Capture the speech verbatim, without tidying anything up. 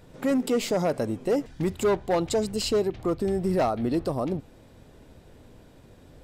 ইউক্রেনকে সহায়তা দিতে মিত্র পঞ্চাশ দেশের প্রতিনিধিরা মিলিত হন।